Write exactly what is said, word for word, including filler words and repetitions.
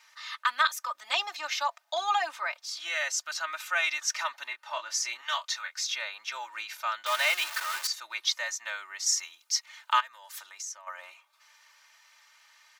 And that's got the name of your shop all over it. Yes, but I'm afraid it's company policy not to exchange or refund on any goods for which there's no receipt. I'm awfully sorry.